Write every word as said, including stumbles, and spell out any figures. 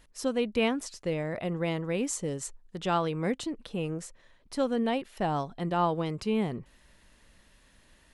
So they danced there and ran races, the jolly merchant kings, till the night fell and all went in.